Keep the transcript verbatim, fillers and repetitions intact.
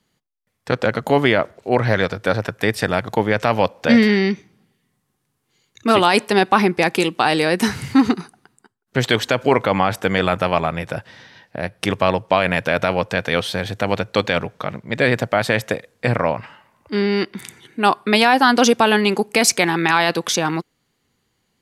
Te olette aika kovia urheilijoita, te asetatte itsellä aika kovia tavoitteita. Mm. Me ollaan itsemme pahimpia kilpailijoita. Pystyykö sitä purkamaan sitten millään tavalla niitä kilpailupaineita ja tavoitteita, jos ei se tavoite toteudukaan? Miten siitä pääsee sitten eroon? Mm, no me jaetaan tosi paljon niin kuin keskenämme ajatuksia, mutta